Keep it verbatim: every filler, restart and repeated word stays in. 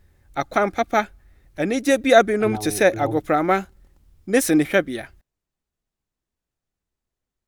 akwan papa anigye bi abinom te sɛ agoprama ne senehwebea